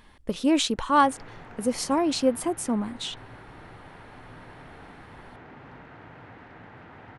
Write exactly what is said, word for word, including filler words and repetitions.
But here she paused, as if sorry she had said so much.